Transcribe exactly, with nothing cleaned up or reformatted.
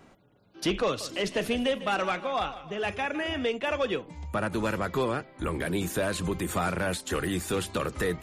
Chicos, este fin de barbacoa. De la carne me encargo yo. Para tu barbacoa, longanizas, butifarras, chorizos, tortetas...